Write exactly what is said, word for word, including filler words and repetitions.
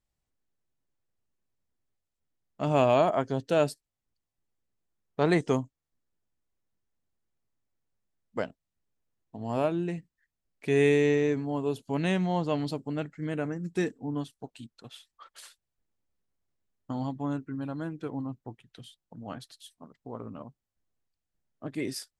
Ajá, acá estás. ¿Estás listo? Bueno, vamos a darle. ¿Qué modos ponemos? Vamos a poner primeramente unos poquitos. Vamos a poner primeramente unos poquitos, como estos. A ver, jugar de nuevo. Aquí es.